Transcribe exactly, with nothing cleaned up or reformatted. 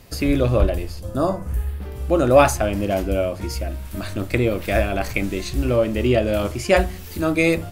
recibir los dólares, ¿no? Vos no lo vas a vender al dólar oficial. Más no creo que haga la gente. Yo no lo vendería al dólar oficial, sino que